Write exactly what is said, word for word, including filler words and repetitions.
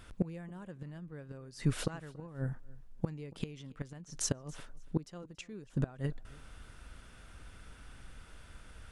We are not of the number of those who flatter war. When the occasion presents itself, we tell the truth about it.